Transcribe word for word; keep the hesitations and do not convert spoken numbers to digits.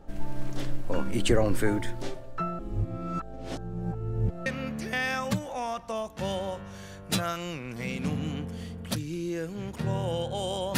Oh, eat your own food. Nang hay num เพียงคลอ